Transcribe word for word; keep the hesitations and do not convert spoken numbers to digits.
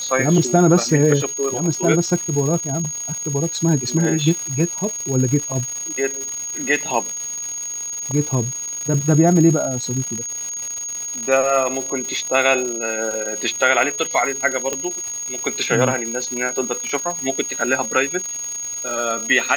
يا عم استنى بس يا عم استنى بس اكتب وراك يا عم اكتب وراك اسمها اسمها ايه جيت جيت هاب ولا جيت اب؟ جيت جيت هاب جيت هاب ده ده بيعمل ايه بقى يا صديقي ده؟ ده ممكن تشتغل تشتغل عليه، بترفع عليه الحاجه برضو، ممكن تشيرها للناس انها تقدر تشوفها، ممكن تخليها برايفت. بيحدد